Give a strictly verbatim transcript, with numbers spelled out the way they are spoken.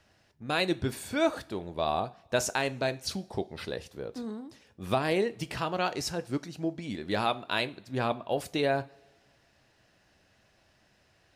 Meine Befürchtung war, dass einem beim Zugucken schlecht wird. Mhm. Weil die Kamera ist halt wirklich mobil. Wir haben, ein, wir haben auf der